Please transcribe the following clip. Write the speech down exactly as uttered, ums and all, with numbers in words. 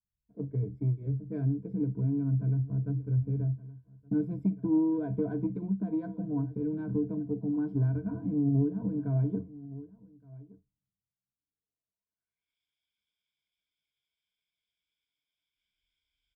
Ok, sí, es realmente se le pueden levantar las patas traseras. No sé si tú, a, te- a ti te gustaría como hacer una ruta un poco más larga en mula o en caballo.